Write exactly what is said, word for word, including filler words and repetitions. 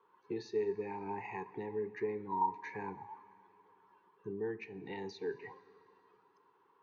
You said that I had never dreamed of travel, the merchant answered.